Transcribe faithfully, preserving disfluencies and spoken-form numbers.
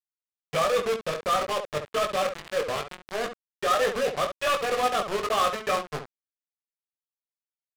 જ્યારે હું સરકારમાં ભ્રષ્ટાચાર વિશે વાંચું છું ત્યારે હું હત્યા કરવાના મૂડમાં આવી જાઉં છું.